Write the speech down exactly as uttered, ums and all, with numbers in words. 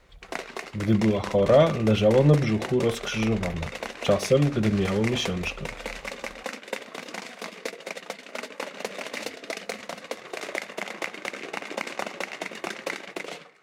Gdy była chora, leżała na brzuchu rozkrzyżowana, czasem gdy miała miesiączkę.